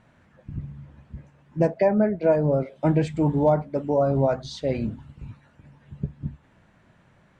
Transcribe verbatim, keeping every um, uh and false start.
The camel-driver understood what the boy was saying.